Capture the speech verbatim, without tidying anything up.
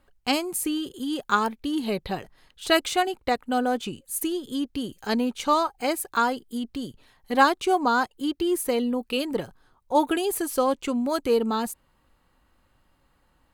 NCERT હેઠળ શૈક્ષણિક technology CET અને છ એસઆઈઈટી રાજ્યોમાં ઇટી સેલનું કેન્દ્ર ઓગણીસસો ચુંમોતેરમાં